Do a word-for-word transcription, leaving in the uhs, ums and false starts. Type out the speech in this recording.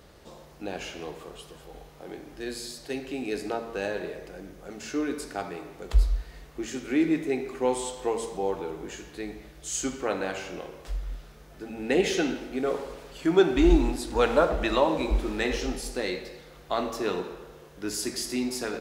national, first of all. I mean, this thinking is not there yet. I'm, I'm sure it's coming, but we should really think cross, cross-border. We should think supranational. The nation, you know, human beings were not belonging to nation state until the sixteenth,